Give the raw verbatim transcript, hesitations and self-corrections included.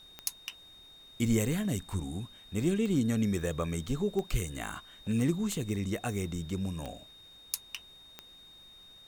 Iria rĩa Nakuru nĩrĩo rĩrĩ nyoni mĩthemba mĩingĩ gũkũ Kenya na nĩrĩgucagĩrĩria agendi aingĩ mũno.